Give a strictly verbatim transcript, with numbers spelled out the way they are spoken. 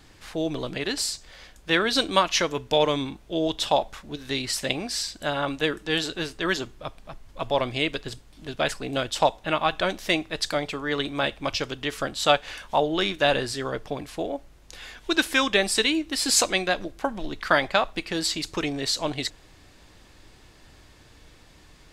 four millimeters. There isn't much of a bottom or top with these things. Um, there, there's, there is a, a, a bottom here, but there's, there's basically no top, and I don't think that's going to really make much of a difference. So I'll leave that as zero point four. With the fill density, this is something that will probably crank up because he's putting this on his